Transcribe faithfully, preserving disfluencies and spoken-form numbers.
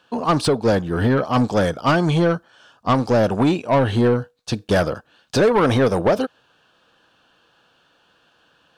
I'm so glad you're here. I'm glad I'm here. I'm glad we are here together. Today we're going to hear the weather.